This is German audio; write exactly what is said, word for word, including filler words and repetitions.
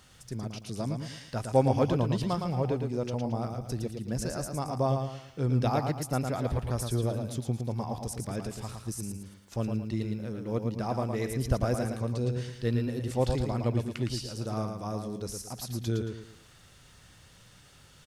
thematisch zusammen. Das wollen wir heute noch nicht machen. Heute, wie gesagt, schauen wir mal hauptsächlich auf die Messe erstmal, aber ähm, da gibt es dann für alle Podcast-Hörer in Zukunft nochmal auch das geballte Fachwissen von den äh, Leuten, die da waren, wer jetzt nicht dabei sein konnte, denn äh, die Vorträge waren, glaube ich, wirklich, also da war so das absolute